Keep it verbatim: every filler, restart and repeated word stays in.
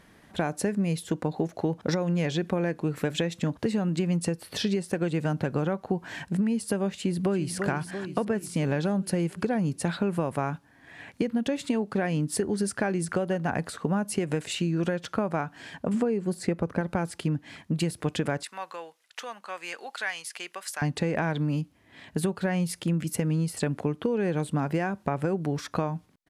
Prace w miejscu pochówku żołnierzy poległych we wrześniu tysiąc dziewięćset trzydziestego dziewiątego roku w miejscowości Zboiska, obecnie leżącej w granicach Lwowa. Jednocześnie Ukraińcy uzyskali zgodę na ekshumację we wsi Jureczkowa w województwie podkarpackim, gdzie spoczywać mogą członkowie Ukraińskiej Powstańczej Armii. Z ukraińskim wiceministrem kultury rozmawia Paweł Buszko.